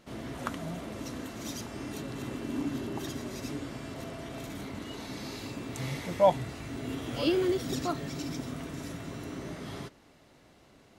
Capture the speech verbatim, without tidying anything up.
Gebrochen? Nee, noch nicht gebrochen.